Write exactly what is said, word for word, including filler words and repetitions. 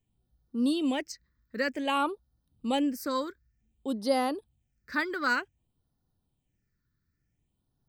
Neemuch, Ratlam, Mandsaur, Ujjain, Khandwa